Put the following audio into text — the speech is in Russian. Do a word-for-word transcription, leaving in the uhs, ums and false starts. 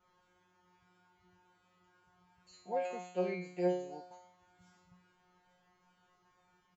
Сколько стоит Сберзвук?